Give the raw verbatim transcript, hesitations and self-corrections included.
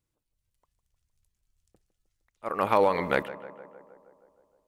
I don't know how long I'm back.